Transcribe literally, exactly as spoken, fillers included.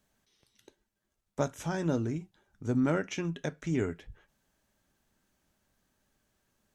But finally the merchant appeared.